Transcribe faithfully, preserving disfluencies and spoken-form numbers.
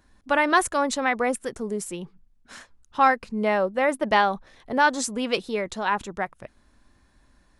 But I must go and show my bracelet to Lucy. Hark, no, there's the bell, and I'll just leave it here till after breakfast.